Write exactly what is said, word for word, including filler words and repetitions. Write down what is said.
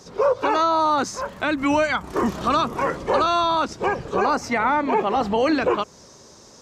خلاص قلبي وقع. خلاص خلاص خلاص يا عم، خلاص بقول لك.